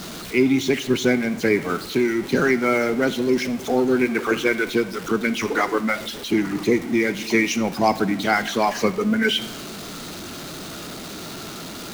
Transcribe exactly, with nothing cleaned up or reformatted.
eighty-six percent in favor, to carry the resolution forward and to present it to the provincial government to take the educational property tax off of the municipal